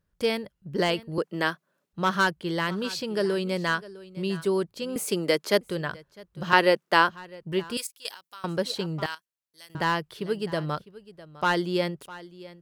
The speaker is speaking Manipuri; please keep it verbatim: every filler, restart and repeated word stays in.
ꯀꯦꯞꯇꯦꯟ ꯕ꯭ꯂꯦꯛꯋꯨꯗꯅ ꯃꯍꯥꯛꯀꯤ ꯂꯥꯟꯃꯤꯁꯤꯡꯒ ꯂꯣꯏꯅꯅ ꯃꯤꯖꯣ ꯆꯤꯡꯁꯤꯡꯗ ꯆꯠꯇꯨꯅ ꯚꯥꯔꯠꯇ ꯕ꯭ꯔꯤꯇꯤꯁꯀꯤ ꯑꯄꯥꯝꯕꯁꯤꯡꯗ ꯂꯥꯟꯗꯥꯈꯤꯕꯒꯤꯗꯃꯛ ꯄꯥꯂꯤꯌꯟ